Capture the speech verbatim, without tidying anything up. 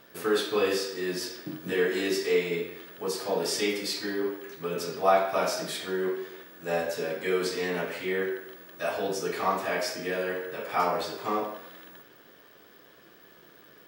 First place is there is a what's called a safety screw, but it's a black plastic screw that uh, goes in up here that holds the contacts together, that powers the pump.